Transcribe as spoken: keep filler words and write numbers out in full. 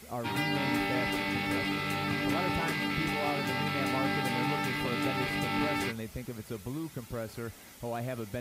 are remanufactured compressors. A lot of times people out in the reman market and they're looking for a Bendix compressor and they think if it's a blue compressor, oh, I have a Bendix